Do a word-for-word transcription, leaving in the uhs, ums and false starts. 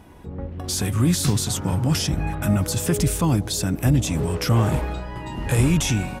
Save resources while washing and up to fifty-five percent energy while drying. A E G